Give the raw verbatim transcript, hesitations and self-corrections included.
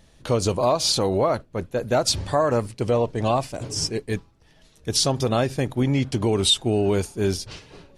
because of us or what, but that, that's part of developing offense. It, it It's something I think we need to go to school with is